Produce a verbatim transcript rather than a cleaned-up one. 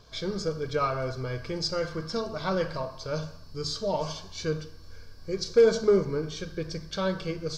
that the gyro is making. So if we tilt the helicopter, the swash should, its first movement should be to try and keep the